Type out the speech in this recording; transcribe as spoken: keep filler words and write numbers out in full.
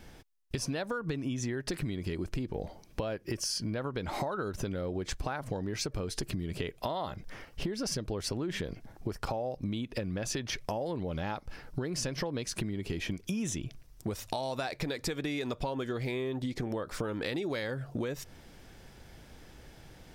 It's never been easier to communicate with people, but it's never been harder to know which platform you're supposed to communicate on. Here's a simpler solution. With Call, Meet, and Message all in one app, RingCentral makes communication easy. With all that connectivity in the palm of your hand, you can work from anywhere with